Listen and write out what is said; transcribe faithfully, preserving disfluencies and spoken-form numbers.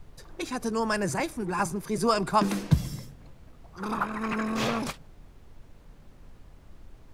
Ich hatte nur meine Seifenblasenfrisur im Kopf.